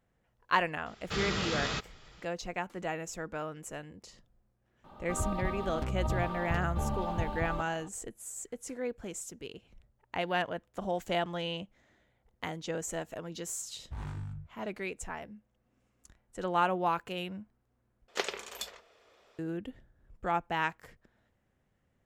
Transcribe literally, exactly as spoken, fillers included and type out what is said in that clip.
I don't know. If you're in New York, go check out the dinosaur bones, and there's some nerdy little kids running around, schooling their grandmas. It's it's a great place to be. I went with the whole family and Joseph, and we just had a great time. Did a lot of walking. Food. Brought back